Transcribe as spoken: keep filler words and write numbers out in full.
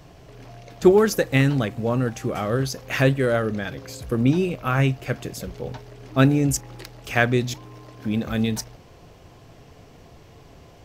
Towards the end, like one or two hours, add your aromatics. For me, I kept it simple. Onions, cabbage, green onions,